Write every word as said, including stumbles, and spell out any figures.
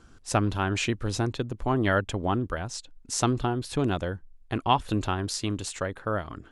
Sometimes she presented the poignard to one breast, sometimes to another, and oftentimes seemed to strike her own.